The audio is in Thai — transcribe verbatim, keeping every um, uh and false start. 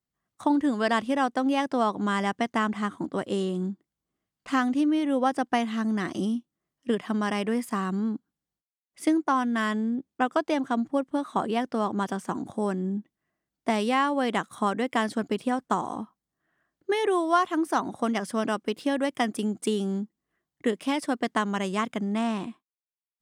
คงถึงเวลาที่เราต้องแยกตัวออกมาแล้วไปตามทางของตัวเองทางที่ไม่รู้ว่าจะไปทางไหนหรือทำอะไรด้วยซ้ำซึ่งตอนนั้นเราก็เตรียมคำพูดเพื่อขอแยกตัวออกมาจากสองคนแต่ย่าเวยดักคอด้วยการชวนไปเที่ยวต่อไม่รู้ว่าทั้งสองคนอยากชวนเราไปเที่ยวด้วยกันจริงๆหรือแค่ชวนไปตามมารยาทกันแน่